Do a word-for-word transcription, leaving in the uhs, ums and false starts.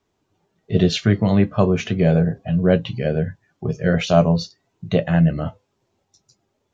It is frequently published together and read together with Aristotle's "De Anima".